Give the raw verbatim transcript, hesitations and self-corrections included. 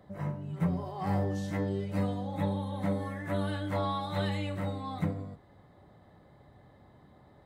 要是有人来问